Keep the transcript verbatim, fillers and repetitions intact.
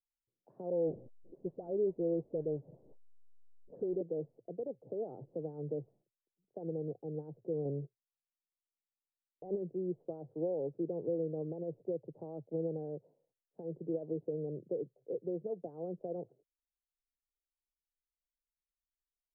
how society has really sort of created this, a bit of chaos around this feminine and masculine energy slash roles. We don't really know. Men are scared to talk. Women are trying to do everything. And there's, there's no balance. I don't